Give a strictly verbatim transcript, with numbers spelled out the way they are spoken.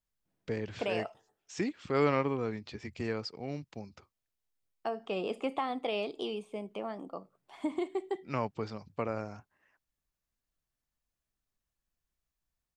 creo. Perfecto. Sí, fue Leonardo da Vinci, así que llevas un punto. Ok, es que estaba entre él y Vicente Van Gogh. No, pues no, para